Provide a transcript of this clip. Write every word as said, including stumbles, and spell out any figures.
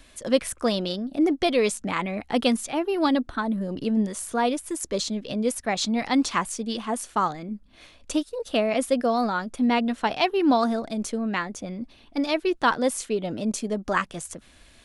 of exclaiming, in the bitterest manner, against every one upon whom even the slightest suspicion of indiscretion or unchastity has fallen, taking care as they go along to magnify every molehill into a mountain, and every thoughtless freedom into the blackest of